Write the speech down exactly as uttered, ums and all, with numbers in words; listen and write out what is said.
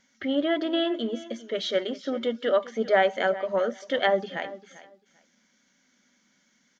Pyridinane is especially suited to oxidize alcohols to aldehydes.